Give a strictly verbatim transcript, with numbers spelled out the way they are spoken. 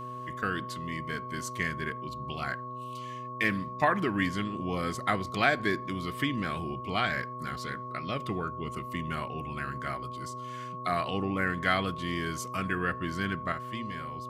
occurred to me that this candidate was black. And part of the reason was I was glad that it was a female who applied. And I said, I'd love to work with a female otolaryngologist. Uh, otolaryngology is underrepresented by females